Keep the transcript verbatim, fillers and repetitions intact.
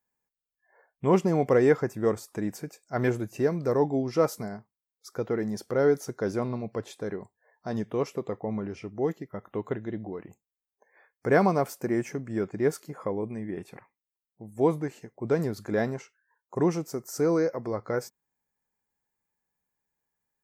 Нужно ему проехать верст тридцать, а между тем дорога ужасная, с которой не справится казенному почтарю, а не то, что такому лежебоке, как токарь Григорий. Прямо навстречу бьет резкий холодный ветер. В воздухе, куда ни взглянешь, кружатся целые облака